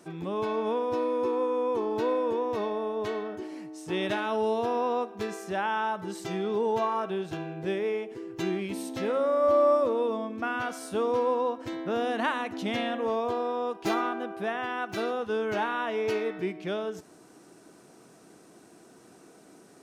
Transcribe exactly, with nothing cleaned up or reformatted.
more. Said I walk beside the still waters and they restore my soul, but I can't walk on the path of the right because